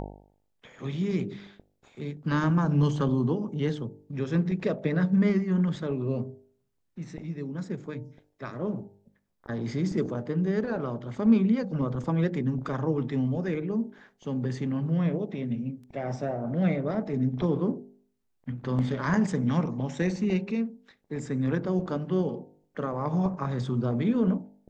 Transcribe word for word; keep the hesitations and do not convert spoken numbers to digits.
Oye, eh, nada más nos saludó y eso. Yo sentí que apenas medio nos saludó y, se- y de una se fue. Claro, ahí sí se fue a atender a la otra familia. Como la otra familia tiene un carro último modelo, son vecinos nuevos, tienen casa nueva, tienen todo. Entonces, ah, el señor, no sé si es que el señor está buscando trabajo a Jesús David o no.